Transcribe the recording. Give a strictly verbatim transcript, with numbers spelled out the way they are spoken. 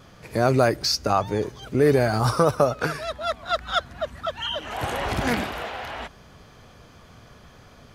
Yeah, I'm like, stop it. Lay down.